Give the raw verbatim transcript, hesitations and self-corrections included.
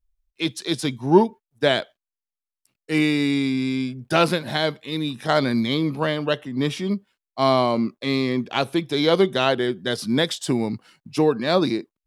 it's it's a group that a, doesn't have any kind of name brand recognition. Um, and I think the other guy that, that's next to him, Jordan Elliott,